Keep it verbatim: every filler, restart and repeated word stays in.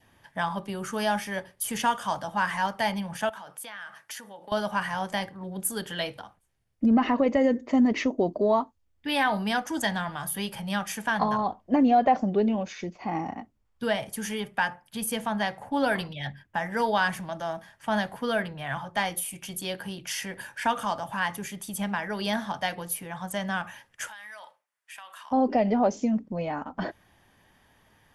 然后比如说要是去烧烤的话，还要带那种烧烤架；吃火锅的话，还要带炉子之类的。你们还会在这在那吃火锅？对呀，我们要住在那儿嘛，所以肯定要吃饭的。哦，那你要带很多那种食材。对，就是把这些放在 cooler 里面，把肉啊什么的放在 cooler 里面，然后带去直接可以吃。烧烤的话，就是提前把肉腌好带过去，然后在那儿穿肉烧烤。哦，感觉好幸福呀。